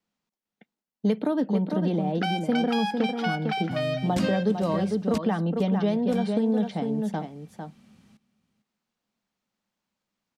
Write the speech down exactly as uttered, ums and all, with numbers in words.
Le prove contro di lei sembrano schiaccianti, malgrado Joyce proclami piangendo la sua innocenza.